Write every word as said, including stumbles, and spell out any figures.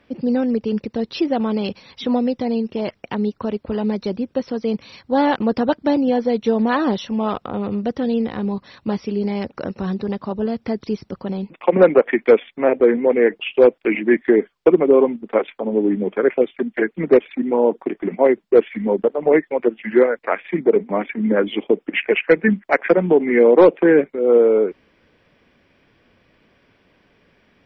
اطمینان میدین که تا چی زمانه شما میتونین که امی کاریکولم جدید بسازین و مطابق به نیاز جامعه شما بتونین اما مسئولین پوهنتون کابل تدریس بکنین؟ کاملا دقیق است. من به عنوان یک استاد تجربه که خودم دارم متاسفانه با این معترف هستیم که در سیما کاریکولم های در سیما برنامه‌هایی که ما در جریان تحصیل برای محصلین از خود پیشکش کردیم اکثرا با معیارات